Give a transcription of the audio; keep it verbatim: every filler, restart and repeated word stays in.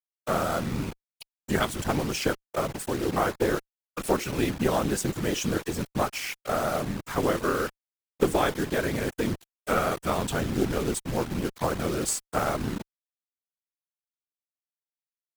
Um, you have some time on the ship uh, before you arrive there. Unfortunately, beyond this information, there isn't much. Um, however, the vibe you're getting, and I think uh, Valentine, you would know this, Morgan, you'd probably know this, um,